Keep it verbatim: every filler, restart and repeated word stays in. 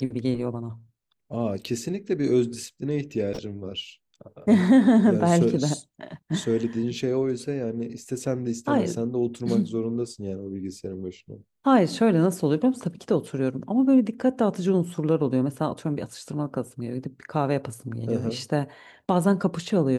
gibi geliyor bana. Aa, kesinlikle bir öz disipline ihtiyacım var. Aa, yani sö- Belki de. s- söylediğin şey oysa yani istesen de Hayır. istemesen de oturmak zorundasın yani o bilgisayarın başına. Hayır, şöyle nasıl oluyor biliyor musun? Tabii ki de oturuyorum ama böyle dikkat dağıtıcı unsurlar oluyor. Mesela atıyorum bir atıştırmalık alasım geliyor, gidip bir kahve yapasım Hı geliyor. hı. İşte bazen kapışı alıyor.